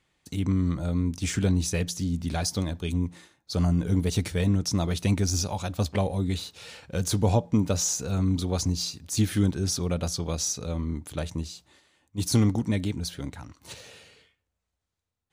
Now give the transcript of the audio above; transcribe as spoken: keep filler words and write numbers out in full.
eben ähm, die Schüler nicht selbst die, die Leistung erbringen, sondern irgendwelche Quellen nutzen. Aber ich denke, es ist auch etwas blauäugig äh, zu behaupten, dass ähm, sowas nicht zielführend ist oder dass sowas ähm, vielleicht nicht, nicht zu einem guten Ergebnis führen kann.